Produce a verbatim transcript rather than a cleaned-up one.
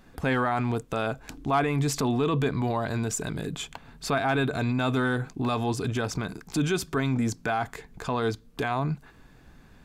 play around with the lighting just a little bit more in this image. So I added another levels adjustment to just bring these back colors down.